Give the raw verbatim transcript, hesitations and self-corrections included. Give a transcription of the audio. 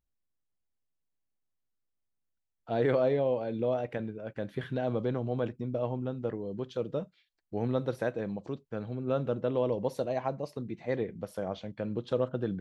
ايوه ايوه، اللي هو كان كان في خناقه ما بينهم هما الاثنين بقى، هوملاندر وبوتشر ده. وهوملاندر ساعتها المفروض كان هوملاندر ده اللي هو لو بص لاي حد اصلا بيتحرق، بس عشان كان بوتشر واخد